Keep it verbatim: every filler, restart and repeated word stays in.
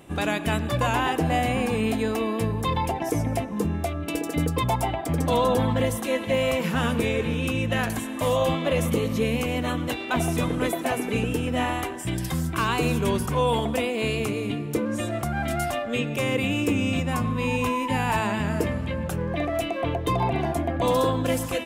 para cantarle a ellos. Hombres que dejan heridas, hombres que llenan de pasión nuestras vidas. Ay, los hombres, mi querida amiga. Hombres que